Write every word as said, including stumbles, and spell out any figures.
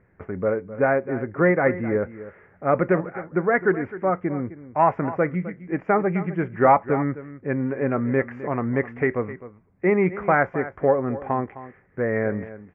But that is a great idea. Uh, but the the record is fucking awesome. It's like you. It sounds like you could just drop them in in a mix on a mixtape of any classic Portland punk band.